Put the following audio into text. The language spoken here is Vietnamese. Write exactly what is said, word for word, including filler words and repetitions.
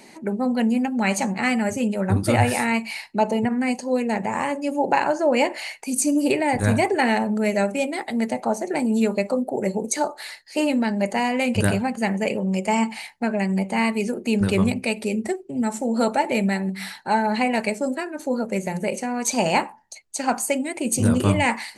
đúng không? Gần như năm ngoái chẳng ai nói gì nhiều lắm Đúng về rồi. a i, mà tới năm nay thôi là đã như vụ bão rồi á. Thì chị nghĩ là thứ Dạ. nhất là người giáo viên á, người ta có rất là nhiều cái công cụ để hỗ trợ khi mà người ta lên cái kế Dạ. hoạch giảng dạy của người ta, hoặc là người ta ví dụ tìm Dạ kiếm vâng. những cái kiến thức nó phù hợp á để mà ờ, hay là cái phương pháp nó phù hợp để giảng dạy cho trẻ á, cho học sinh á, thì chị Dạ nghĩ vâng. là